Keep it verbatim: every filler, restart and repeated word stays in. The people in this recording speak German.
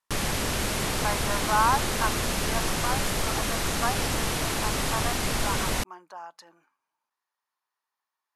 Bei der Wahl hatten sie erstmals nur eine zweistellige Anzahl an Überhangmandaten.